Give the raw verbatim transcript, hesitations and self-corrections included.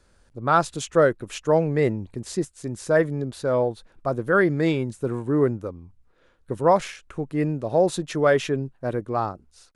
The master stroke of strong men consists in saving themselves by the very means that have ruined them. Gavroche took in the whole situation at a glance.